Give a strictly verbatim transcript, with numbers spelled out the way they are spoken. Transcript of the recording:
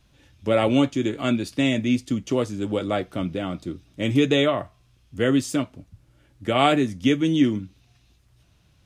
But I want you to understand these two choices of what life comes down to. And here they are. Very simple. God has given you